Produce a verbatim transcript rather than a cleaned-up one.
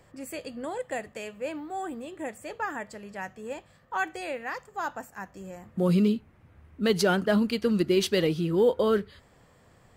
जिसे इग्नोर करते हुए मोहिनी घर से बाहर चली जाती है और देर रात वापस आती है। मोहिनी, मैं जानता हूँ कि तुम विदेश में रही हो और